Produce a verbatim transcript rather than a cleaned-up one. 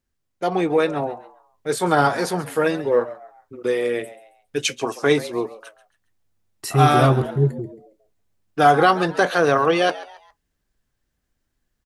Está muy bueno. Es una, es un framework de, hecho por Facebook. Sí, claro, Ah, perfecto. la gran ventaja de React